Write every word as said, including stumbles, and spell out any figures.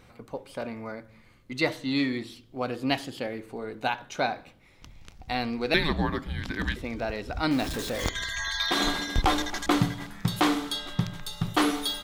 a pop setting where you just use what is necessary for that track, and with Fingerboard I can use everything that is unnecessary.